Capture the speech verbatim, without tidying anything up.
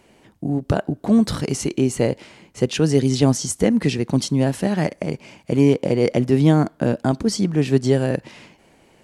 ou, pas, ou contre. Et, c'est, et c'est, cette chose érigée en système que je vais continuer à faire, elle, elle, elle, est, elle, elle devient euh, impossible, je veux dire. Euh,